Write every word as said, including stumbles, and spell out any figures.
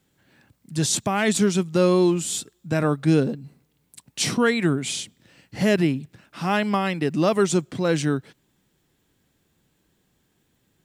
despisers of those that are good, traitors, heady, high-minded, lovers of pleasure,